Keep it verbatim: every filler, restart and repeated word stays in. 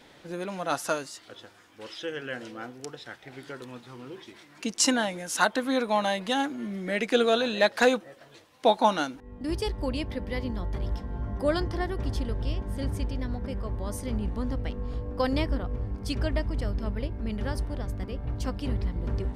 मोर आशा अच्छे। अच्छा वर्षे हेलाणी मां को गोटे सर्टिफिकेट मध्य मिलुची किछि ना आज्ञा सर्टिफिकेट कोन आज्ञा मेडिकल गले लेखाई पकोना दो हज़ार बीस फेब्रुआरी नौ तारिख गोलंथरारो किछि लोके सिल्क सिटी नामक एक बस रे निर्बंध पई कन्याघर चिकरडाकू जाउथबा बेले मेंडराजपुर रास्ता रे छकी रहिला मृत्यु।